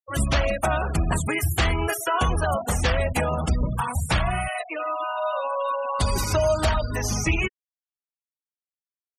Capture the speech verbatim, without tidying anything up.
As we sing the songs of the Savior, our Savior. So love to see